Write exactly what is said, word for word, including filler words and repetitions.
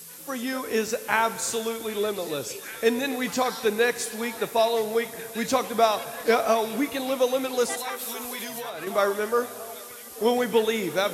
For you is absolutely limitless. And then we talked the next week, the following week, we talked about uh, uh, we can live a limitless life when we do what? Anybody remember? When we believe.